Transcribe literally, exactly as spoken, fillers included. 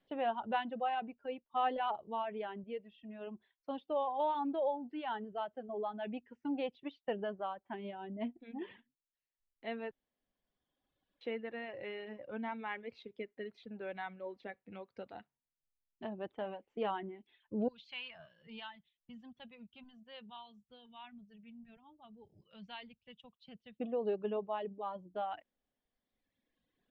Tabii, ha bence bayağı bir kayıp hala var yani diye düşünüyorum. Sonuçta o o anda oldu yani zaten olanlar. Bir kısım geçmiştir de zaten yani. Hı hı. Evet. Şeylere, eee, önem vermek şirketler için de önemli olacak bir noktada. Evet, evet. Yani bu şey, eee, yani bizim tabii ülkemizde bazda var mıdır bilmiyorum ama bu özellikle çok çetrefilli oluyor global bazda.